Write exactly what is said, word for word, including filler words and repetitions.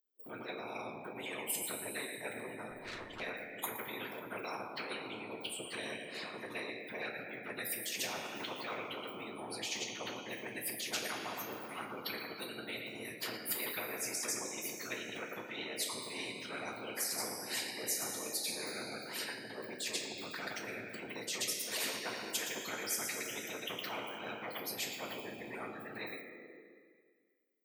Quando la mia opsuta delle perle, che capire nell'altro il mio opsute, delle per i beneficiari, tutto il mio esercito dei beneficiari alla fuga, tre delle medie, fiecare esiste modifica, intra copie, scopie, intra la dolza, e stato eccetera, dodici păcate, privilegii, dacă cel cu care s-a cheltuit total, patruzeci și patru de milioane de lei.